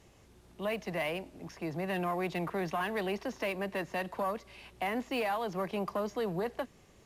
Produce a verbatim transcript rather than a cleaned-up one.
Late today, excuse me, the Norwegian Cruise Line released a statement that said, quote, N C L is working closely with the